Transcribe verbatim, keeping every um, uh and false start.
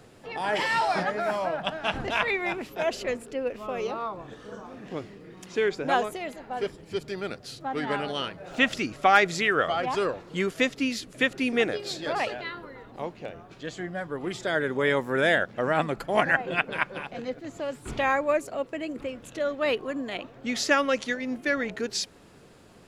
I, I know. The free refreshers do it for you. Well, seriously, how no, long? seriously, about fifty minutes. We've been in line. fifty, five zero. Five yeah. zero. You fifties, fifty minutes. Yes. Right. Okay. Just remember, we started way over there, around the corner. Right. And if this was Star Wars opening, they'd still wait, wouldn't they? You sound like you're in very good spirits.